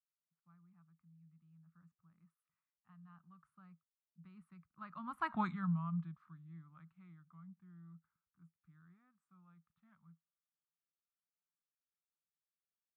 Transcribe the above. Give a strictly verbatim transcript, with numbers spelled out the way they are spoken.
It's why we have a community in the first place. And that looks like basic, like almost like what your mom did for you. Like, hey, you're going through this period, so like chant with